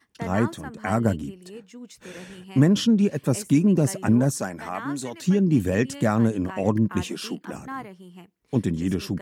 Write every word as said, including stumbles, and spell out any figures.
Streit und Ärger gibt. Menschen, die etwas gegen das Anderssein haben, sortieren die Welt gerne in ordentliche Schubladen. Und in jede Schublade